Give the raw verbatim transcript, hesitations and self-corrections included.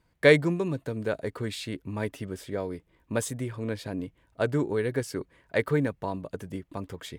ꯀꯩꯒꯨꯝꯕ ꯃꯇꯝꯗ ꯑꯩꯈꯣꯏꯁꯤ ꯃꯥꯏꯊꯤꯕꯁꯨ ꯌꯥꯎꯏ ꯃꯁꯤꯗꯤ ꯍꯧꯅꯁꯥꯅꯤ ꯑꯗꯨ ꯑꯣꯏꯔꯒꯁꯨ ꯑꯩꯈꯣꯏꯅ ꯄꯥꯝꯕ ꯑꯗꯨꯗꯤ ꯄꯥꯡꯊꯣꯛꯁꯤ꯫